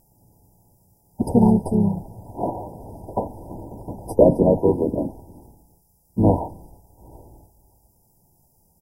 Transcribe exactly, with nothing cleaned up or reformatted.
That's what I do. Start your life over again. No.